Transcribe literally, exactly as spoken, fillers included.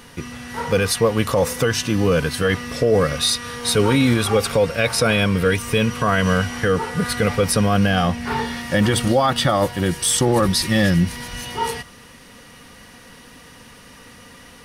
but it's what we call thirsty wood. It's very porous. So we use what's called X I M, a very thin primer. Here, Rick's gonna put some on now. And just watch how it absorbs in.